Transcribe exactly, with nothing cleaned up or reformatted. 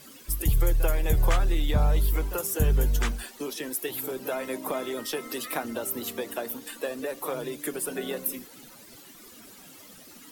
dich für deine Quali, ja, ich würd dasselbe tun. Du schämst dich für deine Quali und shit, ich kann das nicht begreifen, denn der Quali-Kürbis an der jetzt